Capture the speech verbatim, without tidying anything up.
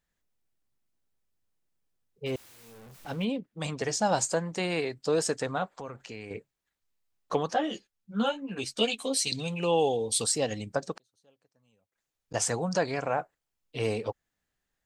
Eh, a mí me interesa bastante todo este tema porque, como tal, no en lo histórico, sino en lo social, el impacto que- social que ha tenido. La Segunda Guerra eh,